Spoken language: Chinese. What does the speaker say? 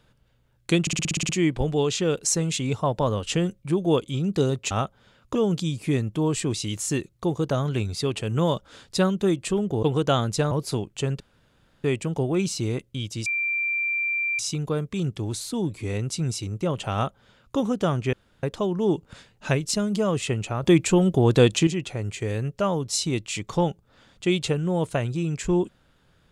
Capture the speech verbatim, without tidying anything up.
根据彭博社三十一号报道称，如果赢得众议院多数席次，共和党领袖承诺将对中国共和党将小组针对中国威胁以及新冠病毒溯源进行调查。共和党人还透露，还将要审查对中国的知识产权盗窃指控。这一承诺反映出